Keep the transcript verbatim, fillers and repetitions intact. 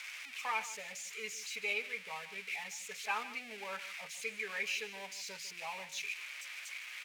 process is today regarded as the founding work of figurational sociology.